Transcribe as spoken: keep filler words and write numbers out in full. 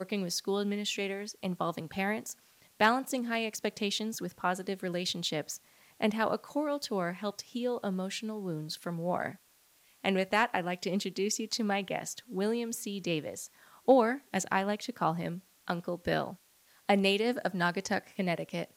working with school administrators, involving parents, balancing high expectations with positive relationships, and how a choral tour helped heal emotional wounds from war. And with that, I'd like to introduce you to my guest, William C. Davis, or, as I like to call him, Uncle Bill. A native of Naugatuck, Connecticut,